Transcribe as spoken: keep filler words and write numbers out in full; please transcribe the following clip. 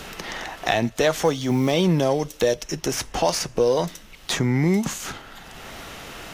And therefore you may note that it is possible to move